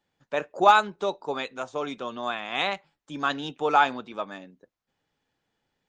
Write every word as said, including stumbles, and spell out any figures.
per quanto, come da solito Noè, ti manipola emotivamente.